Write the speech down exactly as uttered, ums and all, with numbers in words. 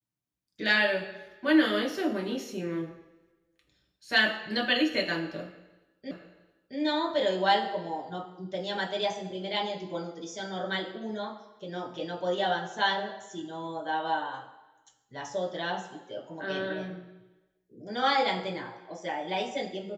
Claro. Bueno, eso es buenísimo. O sea, no perdiste tanto. No, pero igual como no tenía materias en primer año, tipo nutrición normal uno, que no, que no podía avanzar si no daba las otras, ¿viste? Como que me- Ah, no adelanté nada. O sea, la hice en tiempo